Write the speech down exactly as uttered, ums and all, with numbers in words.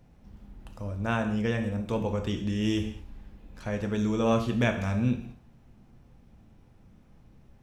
ก่อนหน้านี้ก็ยังเห็นทำตัวปกติดีใครจะไปรู้แล้วว่าคิดแบบนั้น